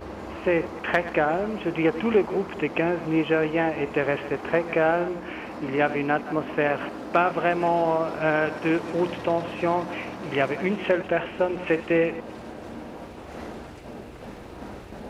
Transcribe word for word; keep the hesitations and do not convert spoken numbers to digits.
C'est très calme, je veux dire, tout le groupe de quinze Nigériens était resté très calme. Il y avait une atmosphère pas vraiment euh, de haute tension. Il y avait une seule personne, c'était